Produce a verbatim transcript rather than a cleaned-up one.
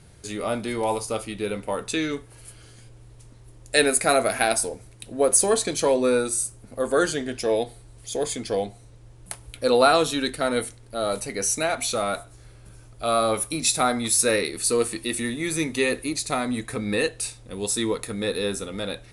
You undo all the stuff you did in part two, and it's kind of a hassle. What source control is, or version control, source control, it allows you to kind of uh, take a snapshot of each time you save. So if, if you're using Git, each time you commit, and we'll see what commit is in a minute,